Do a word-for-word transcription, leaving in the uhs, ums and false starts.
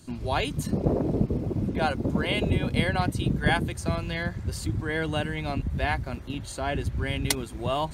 white. Got a brand new Aeronautique graphics on there. The Super Air lettering on the back on each side is brand new as well.